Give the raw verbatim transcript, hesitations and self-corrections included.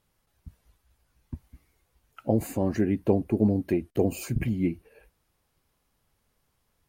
Enfant, je l'ai tant tourmenté, tant supplié.